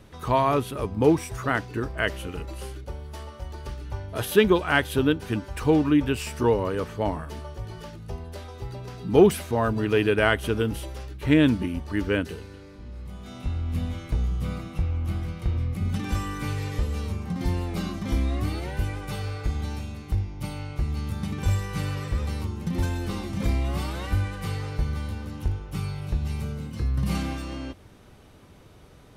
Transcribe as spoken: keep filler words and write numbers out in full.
cause of most tractor accidents. A single accident can totally destroy a farm. Most farm-related accidents can be prevented.